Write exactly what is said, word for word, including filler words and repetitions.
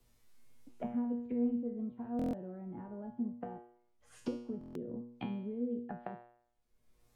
have experiences in childhood or in adolescence that stick with you and really affect